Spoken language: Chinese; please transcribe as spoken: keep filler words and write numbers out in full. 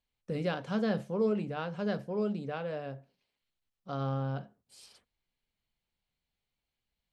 等一下，他在佛罗里达，他在佛罗里达的呃